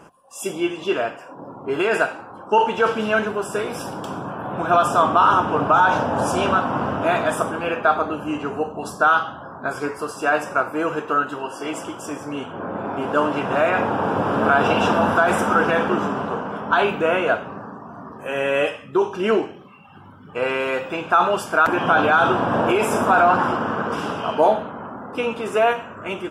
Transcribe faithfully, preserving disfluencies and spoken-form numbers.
seguir ele direto, beleza? Vou pedir a opinião de vocês com relação à barra, por baixo, por cima, né? Essa primeira etapa do vídeo eu vou postar nas redes sociais para ver o retorno de vocês, o que, que vocês me, me dão de ideia, para a gente montar esse projeto junto. A ideia é, do Clio é tentar mostrar detalhado esse farol aqui, tá bom? Quem quiser, entre